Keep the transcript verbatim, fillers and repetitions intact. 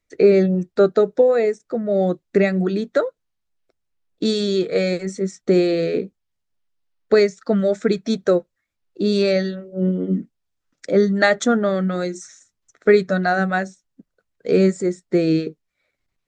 El totopo es como triangulito y es este, pues como fritito. Y el, el nacho no, no es frito, nada más es este,